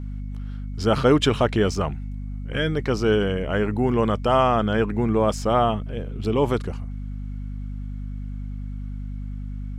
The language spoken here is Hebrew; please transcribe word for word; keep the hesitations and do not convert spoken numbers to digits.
זה אחריות שלך כיזם. אין כזה, הארגון לא נתן, הארגון לא עשה, זה לא עובד ככה.